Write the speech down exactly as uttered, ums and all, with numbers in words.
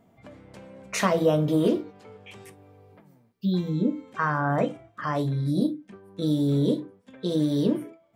Triangle. T I I A, aim.